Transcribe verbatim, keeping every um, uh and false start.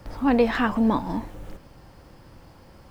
สวัสดีค่ะคุณหมอ